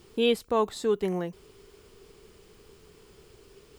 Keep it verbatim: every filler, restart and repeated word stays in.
He spoke soothingly.